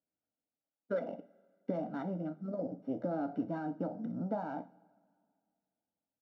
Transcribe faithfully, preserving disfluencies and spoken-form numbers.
对对，玛丽莲梦露几个比较有名的